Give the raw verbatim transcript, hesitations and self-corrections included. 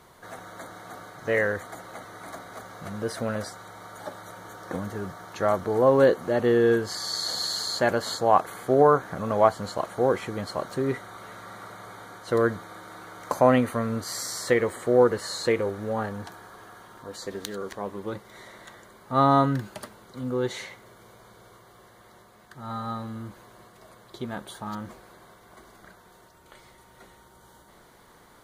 there, and this one is going to the drawer below it. That is set as slot four. I don't know why it's in slot four. It should be in slot two. So we're cloning from SATA four to SATA one, or SATA zero probably. Um, English. Um, key map's fine.